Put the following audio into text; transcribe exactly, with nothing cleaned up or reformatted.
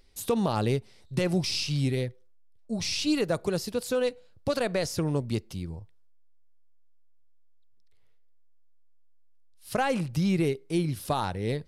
sto male, devo uscire. Uscire da quella situazione potrebbe essere un obiettivo. Fra il dire e il fare,